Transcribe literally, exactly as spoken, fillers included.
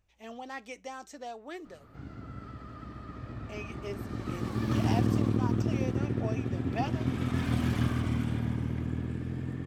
And when I get down to that window, and it's, it's, the attitude not cleared up or even better,